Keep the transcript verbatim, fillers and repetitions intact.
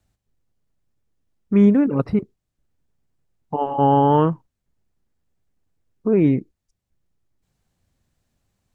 มีด้วยเหรอที่อ๋อเฮ้ย